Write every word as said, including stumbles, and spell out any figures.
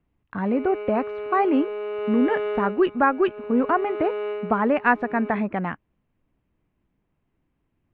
ᱟᱞᱮ ᱫᱚ tax filing ᱱᱩᱱᱟᱹᱜ ᱥᱟᱹᱜᱩᱡ ᱵᱟᱹᱜᱩᱡ ᱦᱩᱭᱩᱜᱼᱟ ᱢᱮᱱᱛᱮ ᱵᱟᱞᱮ ᱟᱸᱥ ᱟᱠᱟᱱ ᱛᱟᱦᱮᱸ ᱠᱟᱱᱟ ᱾